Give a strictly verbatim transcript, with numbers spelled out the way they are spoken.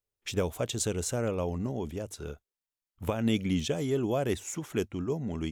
și de a o face să răsară la o nouă viață, va neglija el oare sufletul omului